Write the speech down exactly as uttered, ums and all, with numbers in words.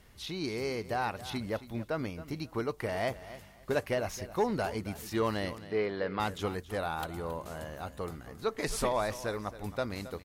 e darci gli appuntamenti di quello che è quella che è la seconda edizione del Maggio Letterario eh, a Tolmezzo, che so essere un appuntamento